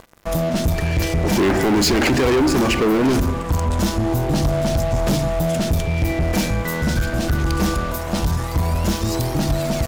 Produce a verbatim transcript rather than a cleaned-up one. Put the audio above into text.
Vous pouvez prendre aussi un critérium, ça marche pas mal.